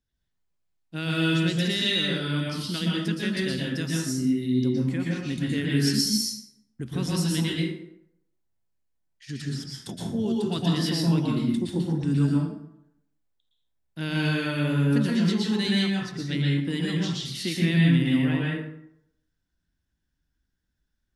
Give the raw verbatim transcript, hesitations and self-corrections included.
Euh, je mettrais euh, un petit film Harry Potter, parce que Harry Potter, c'est dans mon cœur. Je mettrais le six, Le Prince Emmêlé. Je le trouve trop, trop intéressant, il est trop, trop cool dedans. Euh, en fait, j'ai envie de dire Oppenheimer, parce que Oppenheimer, j'ai kiffé quand même, mais en vrai.